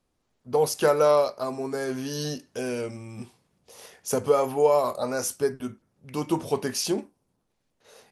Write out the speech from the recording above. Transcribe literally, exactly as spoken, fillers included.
Dans ce cas-là, à mon avis, euh, ça peut avoir un aspect de d'autoprotection